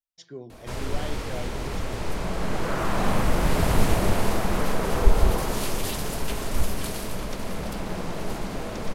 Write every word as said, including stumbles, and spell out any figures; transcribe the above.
school anyway.